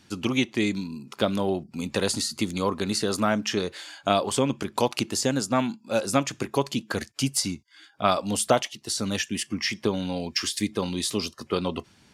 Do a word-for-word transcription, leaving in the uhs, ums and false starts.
За другите така много интересни сетивни органи, сега знаем, че а, особено при котките, сега не знам, а, знам, че при котки и картици а, мустачките са нещо изключително чувствително и служат като едно